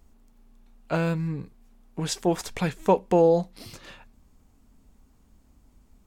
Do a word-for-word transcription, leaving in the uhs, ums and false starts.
um, was forced to play football.